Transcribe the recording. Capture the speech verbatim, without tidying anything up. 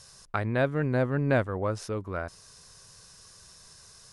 I never never never was so glad.